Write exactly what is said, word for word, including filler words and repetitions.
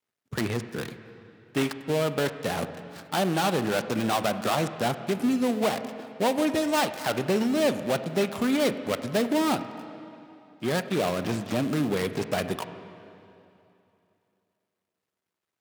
Prehistory. The explorer burst out. I'm not interested in all that dry stuff. Give me the wet. What were they like? How did they live? What did they create? What did they want? The archaeologist gently waved aside the